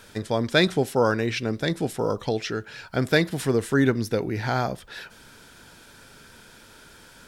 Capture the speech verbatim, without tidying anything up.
thankful. I'm thankful for our nation. I'm thankful for our culture. I'm thankful for the freedoms that we have.